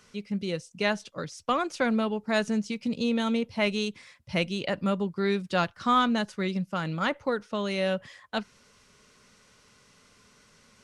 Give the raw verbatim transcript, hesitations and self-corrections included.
You can be a guest or sponsor on Mobile Presence. You can email me, Peggy, Peggy at mobile groove dot com. That's where you can find my portfolio of